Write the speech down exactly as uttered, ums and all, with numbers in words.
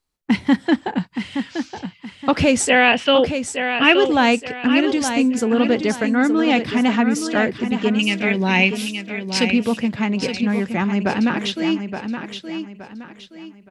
Okay, Sarah. So, okay, Sarah. I would so, like, Sarah, I'm going to do like, things a little bit different. Normally, I kind of have you start the beginning of your life so people can kind of get to know your family, but I'm actually, but I'm actually, but I'm actually.